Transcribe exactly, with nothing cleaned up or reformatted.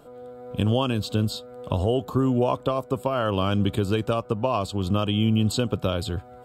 In one instance, a whole crew walked off the fire line because they thought the boss was not a Union sympathizer.